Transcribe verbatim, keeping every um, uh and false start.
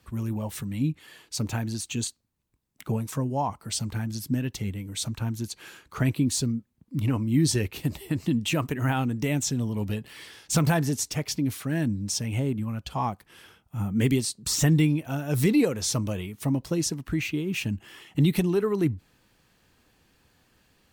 really well for me. Sometimes it's just going for a walk, or sometimes it's meditating, or sometimes it's cranking some, you know, music and, and, and jumping around and dancing a little bit. Sometimes it's texting a friend and saying, hey, do you want to talk? Uh, maybe it's sending a, a video to somebody from a place of appreciation. And you can literally